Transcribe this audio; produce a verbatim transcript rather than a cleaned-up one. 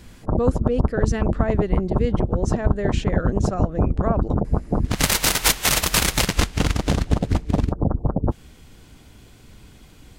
Both bakers and private individuals have their share in solving the problem.